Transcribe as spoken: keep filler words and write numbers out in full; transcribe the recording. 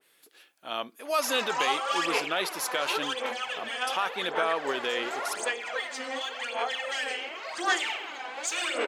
Um, it wasn't a debate. It was a nice discussion um, talking about where they... Exp- Three, two, one, are you ready? Three, two...